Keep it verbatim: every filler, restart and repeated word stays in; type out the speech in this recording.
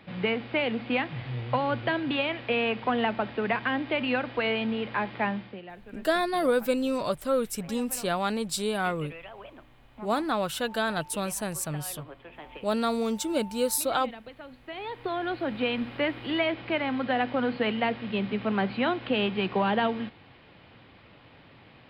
de Celsia, o también eh, con la factura anterior pueden ir a cancelar. Ghana Revenue Authority dintia wane G R A. One hour Ghana twenty Samsung. One hour Jumedie so ab. Pues a ustedes, a todos los oyentes, les queremos dar a conocer la siguiente información que llegó a la última.